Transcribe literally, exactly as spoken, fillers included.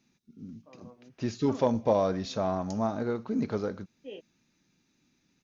Ti stufa un po', diciamo, ma eh, quindi cosa... Sì.